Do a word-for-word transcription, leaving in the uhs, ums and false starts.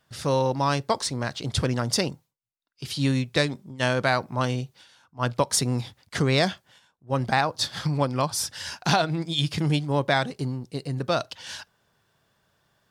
for my boxing match in twenty nineteen. If you don't know about my my boxing career, one bout, one loss, um, you can read more about it in in the book.